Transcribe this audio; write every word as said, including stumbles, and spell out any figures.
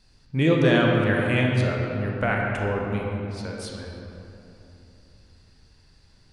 Kneel down with your hands up and your back toward me, said Smith.